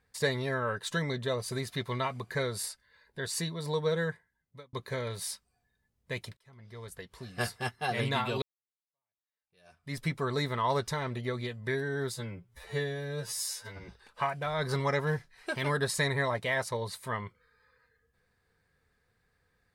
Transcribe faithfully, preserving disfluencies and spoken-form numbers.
saying you're extremely jealous of these people, not because their seat was a little better, but because they could come and go as they please. and not go- yeah. These people are leaving all the time to go get beers and piss and hot dogs and whatever. And we're just standing here like assholes from